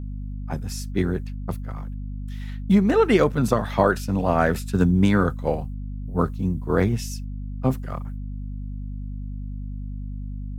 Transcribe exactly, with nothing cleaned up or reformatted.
by the Spirit of God. Humility opens our hearts and lives to the miracle working grace of God.